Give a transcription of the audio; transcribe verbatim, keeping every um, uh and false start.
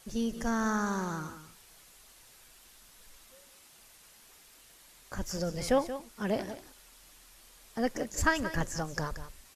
ギガカツ丼でしょ。あれあれさんいがカツ丼か。